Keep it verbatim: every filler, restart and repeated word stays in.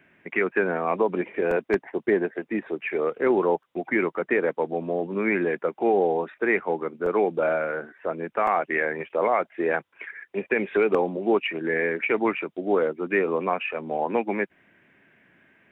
nekje ocenjena na dobrih petsto petdeset tisoč evrov, v okviru katere pa bomo obnovili tako streho, garderobe, sanitarije, inštalacije in s tem seveda omogočili še boljše pogoje za delo našemu nogometu.